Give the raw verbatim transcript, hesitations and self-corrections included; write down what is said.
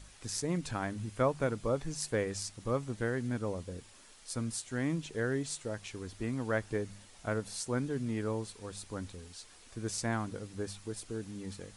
At the same time, he felt that above his face, above the very middle of it, some strange airy structure was being erected out of slender needles or splinters, to the sound of this whispered music.